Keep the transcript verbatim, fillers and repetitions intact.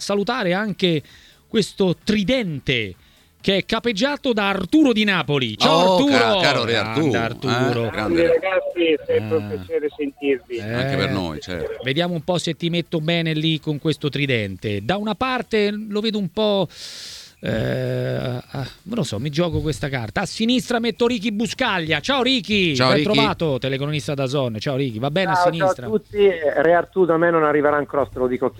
salutare anche questo tridente che è capeggiato da Arturo di Napoli. Ciao oh, Arturo! Caro, caro Re Arturo! Arturo. Eh, grande ragazzi, è sempre un piacere sentirvi. Eh, anche per noi, certo. Vediamo un po' se ti metto bene lì con questo tridente. Da una parte lo vedo un po'... Eh, non lo so, mi gioco questa carta. A sinistra metto Ricky Buscaglia. Ciao Ricky, ciao, ben Ricky. Trovato, telecronista da Zone. Ciao Ricky, va bene? Ciao, a sinistra. Ciao a tutti. Re Artù da me non arriverà in cross, te lo dico